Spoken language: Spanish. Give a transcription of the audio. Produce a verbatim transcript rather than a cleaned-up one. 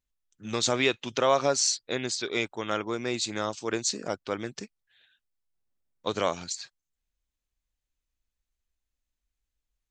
No sabía, ¿tú trabajas en esto, eh, con algo de medicina forense actualmente? ¿O trabajaste?